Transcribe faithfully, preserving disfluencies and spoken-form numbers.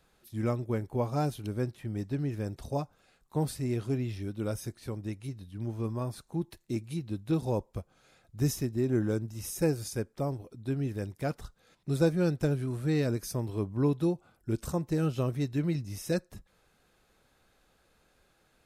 du Languin-Coiraz le vingt-huit mai deux mille vingt-trois, conseiller religieux de la section des guides du mouvement Scout et Guides d'Europe, décédé le lundi seize septembre deux mille vingt-quatre. Nous avions interviewé Alexandre Blodo le trente et un janvier deux mille dix-sept.